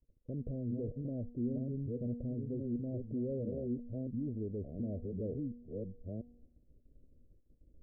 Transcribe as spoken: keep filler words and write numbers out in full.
Sometimes they smash the engine, sometimes they smash the air, usually they smash the heat.